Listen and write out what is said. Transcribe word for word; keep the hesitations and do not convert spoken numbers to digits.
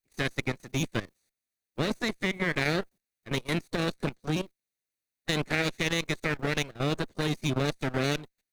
success against the defense. Once they figure it out and the install is complete, then Kyle Shanahan can start running all the plays he wants to run